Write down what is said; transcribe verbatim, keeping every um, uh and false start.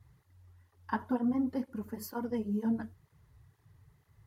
Actualmente es profesor de guion